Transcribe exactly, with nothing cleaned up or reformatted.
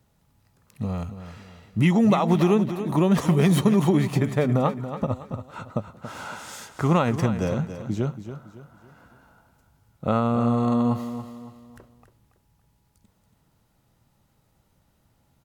네. 미국 마부들은 그러면 왼손으로 이렇게 됐나? 그건 아닐 텐데, 그죠? 어...